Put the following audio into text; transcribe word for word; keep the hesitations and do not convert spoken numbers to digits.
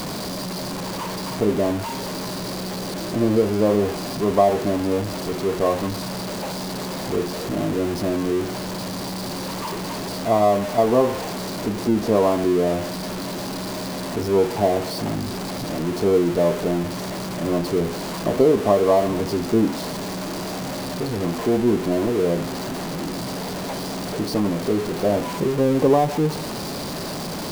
Hit again. And then we have this other robotic one here, which looks awesome. Which, you know, doing the same move. Um, I love the detail on the, uh, these little paths and uh, utility belt thing. And once here. My favorite part about them is his boots. This is some cool boots, man. Look at that. Keep some in the face with that. Are you wearing glasses?